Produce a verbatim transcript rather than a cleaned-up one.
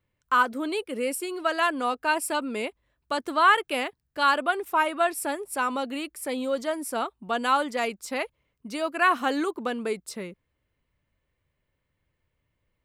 आधुनिक रेसिंगवला नौकासभमे पतवारकेँ carbon fibre सन सामग्रीक संयोजनसँ बनाओल जाइत छै जे ओकरा हल्लुक बनबैत छै।